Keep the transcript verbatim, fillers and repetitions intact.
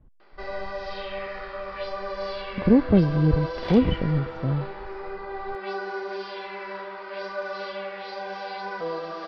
Группа вирус, больше нельзя.